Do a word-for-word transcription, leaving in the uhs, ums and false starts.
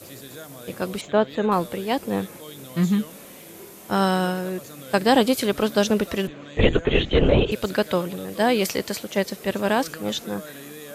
и как бы ситуация малоприятная, Мгм. а, тогда родители просто должны быть пред- предупреждены и подготовлены, да. Если это случается в первый раз, конечно,